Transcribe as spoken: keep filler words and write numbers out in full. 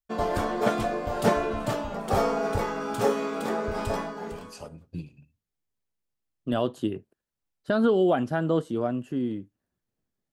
嗯，了解。像是我晚餐都喜欢去